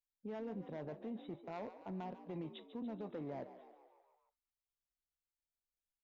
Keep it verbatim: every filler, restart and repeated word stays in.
Hi ha l'entrada principal amb arc de mig punt adovellat.